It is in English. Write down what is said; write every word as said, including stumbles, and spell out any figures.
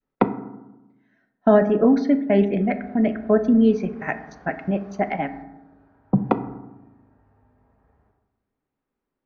Hardy also played electronic body music acts like Nitzer Ebb.